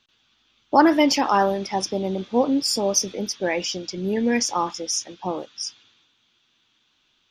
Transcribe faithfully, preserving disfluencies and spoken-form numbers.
Bonaventure Island has been an important source of inspiration to numerous artists and poets.